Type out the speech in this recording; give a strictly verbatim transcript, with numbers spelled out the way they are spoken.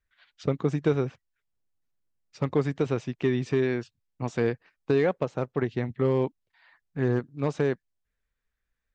Son cositas, as- son cositas así que dices, no sé, te llega a pasar, por ejemplo, eh, no sé.